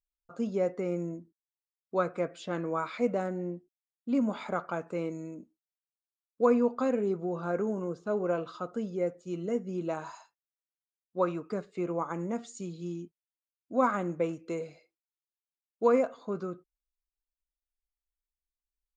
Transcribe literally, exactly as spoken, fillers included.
عطية وكبشا واحدا لمحرقة. ويقرب هارون ثور الخطية الذي له، ويكفر عن نفسه وعن بيته، ويأخذ